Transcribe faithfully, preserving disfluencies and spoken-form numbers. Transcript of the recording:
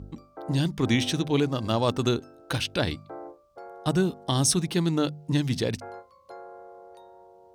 ഞാൻ പ്രതീക്ഷിച്ചതുപോലെ നന്നാവാത്തത് കഷ്ടായി. അത് ആസ്വദിക്കാമെന്ന് ഞാൻ വിചാരി